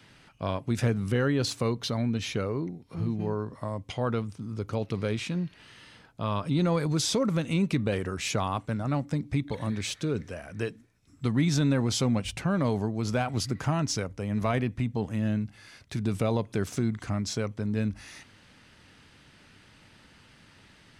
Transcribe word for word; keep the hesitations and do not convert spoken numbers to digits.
Uh, we've had various folks on the show who mm-hmm. were uh, part of the cultivation. Uh, you know, it was sort of an incubator shop, and I don't think people understood that, that the reason there was so much turnover was that was the concept. They invited people in to develop their food concept, and then